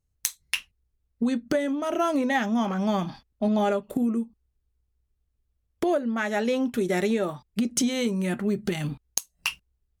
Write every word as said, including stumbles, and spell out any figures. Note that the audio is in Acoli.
Wi pem ma rangine angom angom ongolo kulu. Pol mac aling twic aryo gitye i nget wi pem.